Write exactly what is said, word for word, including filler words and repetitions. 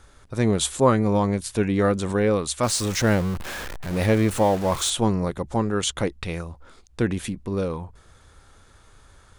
The thing was flying along its thirty yards of rail as fast as a tram, and the heavy fall box swung like a ponderous kite tail, thirty feet below.